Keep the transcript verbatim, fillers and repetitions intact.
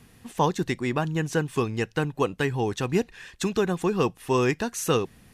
Phó Chủ tịch Ủy ban Nhân dân phường Nhật Tân, quận Tây Hồ cho biết, chúng tôi đang phối hợp với các sở